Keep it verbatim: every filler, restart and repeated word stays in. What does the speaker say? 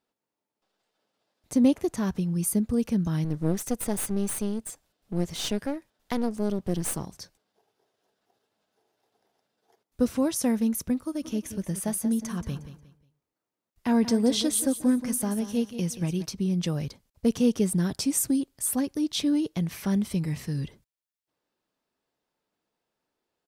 To make the topping, we simply combine the roasted sesame seeds with sugar and a little bit of salt. Before serving, sprinkle the cakes with the sesame topping. Our delicious silkworm cassava cake is ready to be enjoyed. The cake is not too sweet, slightly chewy, and fun finger food.